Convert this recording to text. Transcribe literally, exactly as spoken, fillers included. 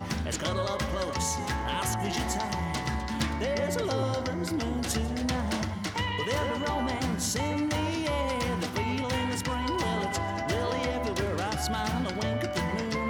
Let's cuddle up close, I'll squeeze you tight. There's a lover's moon tonight, with every romance in the air. The feeling of spring, well, it's really everywhere. I smile and wink at the moon